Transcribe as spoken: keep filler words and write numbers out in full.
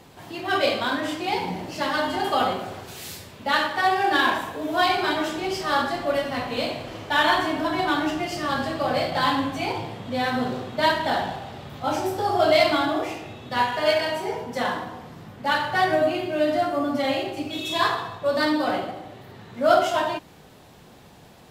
কিভাবে মানুষকে সাহায্য করে। ডাক্তার ও নার্স উভয় মানুষকে সাহায্য করে থাকে। তারা যেভাবে মানুষকে সাহায্য করে তা নিচে দেওয়া হলো। ডাক্তার অসুস্থ হলে মানুষ ডাক্তারের কাছে যান। ডাক্তার রোগীর প্রয়োজন অনুযায়ী চিকিৎসা প্রদান করেন। রোগ সঠিক